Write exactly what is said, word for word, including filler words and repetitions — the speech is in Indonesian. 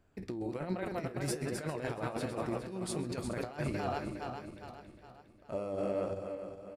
itu karena mereka tidak disajikan oleh hal-hal seperti itu semenjak mereka lahir. Uh,